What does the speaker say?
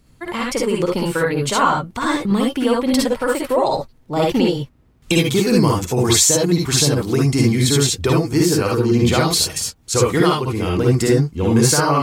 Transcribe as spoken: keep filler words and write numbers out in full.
actively looking for a new job, but might be open to the perfect role, like me. In a given month, over seventy percent of LinkedIn users don't visit other leading job sites. So if you're not looking on LinkedIn, you'll miss out on